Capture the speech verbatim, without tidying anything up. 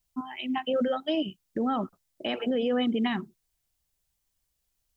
Ờ, em đang yêu đương ấy, đúng không? Em với người yêu em thế nào?